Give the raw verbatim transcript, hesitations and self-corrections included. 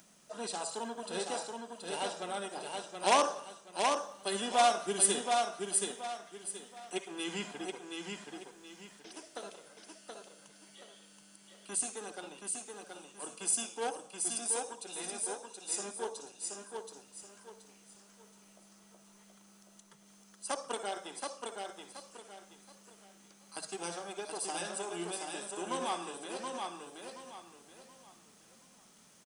अपने शास्त्रों में कुछ है, शास्त्रों में कुछ जहाज बनाने का, जहाज बनाने और और पहली बार फिर से बार फिर से फिर से एक नेवी खड़ी, एक नेवी खड़ी, एक नेवी खड़ी, किसी के नकल नहीं, किसी के नकल नहीं, और किसी को किसी से कुछ लेने को कुछ संकोच नहीं, संकोच नहीं, संकोच नहीं, सब प्रकार की सब प्रकार की सब प्रकार की आज की भाषा में कहते तो साइंस और ह्यूमैनिटीज दोनों मामलों में दोनों मामलों में